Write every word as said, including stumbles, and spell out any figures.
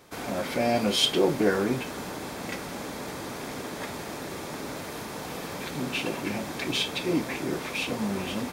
Our fan is still buried. Looks like we have a piece of tape here for some reason.